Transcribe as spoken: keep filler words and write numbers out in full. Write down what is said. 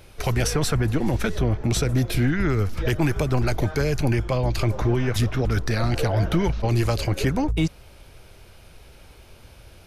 Première séance, ça va être dur, mais en fait, on, on s'habitue et qu'on n'est pas dans de la compète, on n'est pas en train de courir dix tours de terrain, quarante tours, on y va tranquillement. Et